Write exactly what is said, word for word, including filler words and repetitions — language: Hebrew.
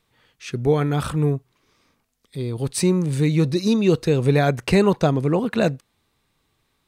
שבו אנחנו רוצים ויודעים יותר ולעדכן אותם, אבל לא רק לעדכן,